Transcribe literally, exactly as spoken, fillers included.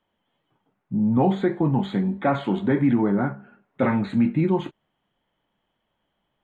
No se conocen casos de viruela transmitidos